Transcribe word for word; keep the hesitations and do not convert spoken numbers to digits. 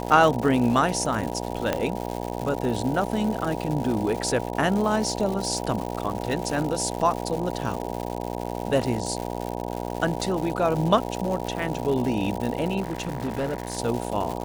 I'll bring my science to play, but there's nothing I can do except analyze Stella's stomach contents and the spots on the towel. That is, until we've got a much more tangible lead than any which have developed so far.